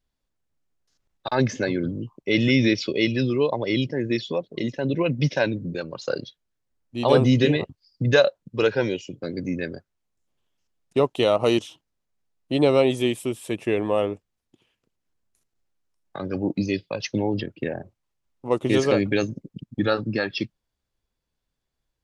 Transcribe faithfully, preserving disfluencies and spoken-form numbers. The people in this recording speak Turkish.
Hangisinden yürüdün? elli izleyicisi, elli duru ama elli tane izleyicisi var. elli tane duru var. Bir tane Didem var sadece. Ama Didem değil mi? Didem'i bir daha bırakamıyorsun kanka Didem'i. Yok ya, hayır. Yine ben izleyicisiz seçiyorum abi. Kanka bu izleyici aşkı ne olacak ya? Bakacağız Neyse kanka abi. biraz biraz gerçek